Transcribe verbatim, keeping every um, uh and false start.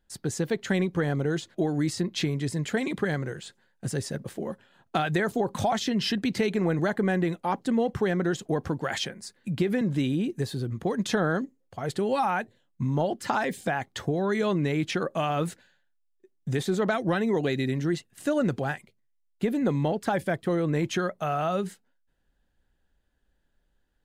specific training parameters or recent changes in training parameters, as I said before. Uh, therefore, caution should be taken when recommending optimal parameters or progressions. Given the, this is an important term, applies to a lot, multifactorial nature of, this is about running-related injuries, fill in the blank. Given the multifactorial nature of